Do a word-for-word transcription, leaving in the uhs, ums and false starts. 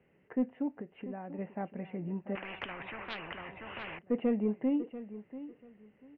Câțu, cât și la adresa președintelui, pe cel dintâi